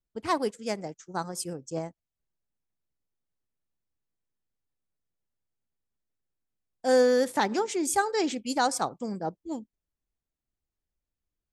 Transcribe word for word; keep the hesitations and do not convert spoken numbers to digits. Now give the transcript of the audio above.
不太会出现在厨房和洗手间。呃，反正是相对是比较小众的，不